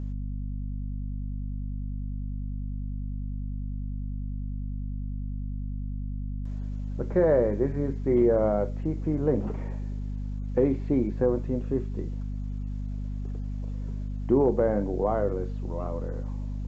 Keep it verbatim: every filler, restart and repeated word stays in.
Okay, this is the uh, T P-Link A C seventeen fifty dual band wireless router.